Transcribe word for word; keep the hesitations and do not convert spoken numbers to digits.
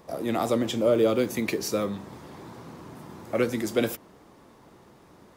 You know, as I mentioned earlier, I don't think it's um, I don't think it's beneficial.